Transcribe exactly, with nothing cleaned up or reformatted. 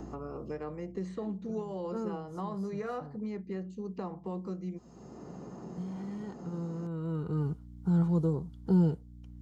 uh, veramente sontuosa,うん、そno? う New そうそ York う。mi è piaciuta un poco di ねえ、うんうんうんうん。なるほど。うん。